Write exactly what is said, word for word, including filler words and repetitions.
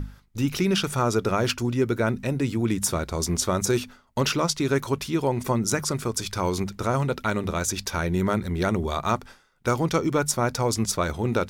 Die klinische Phase drei Studie begann Ende Juli zweitausendzwanzig und schloss die Rekrutierung von sechsundvierzigtausenddreihunderteinunddreißig Teilnehmern im Januar ab, darunter über zweitausendzweihundert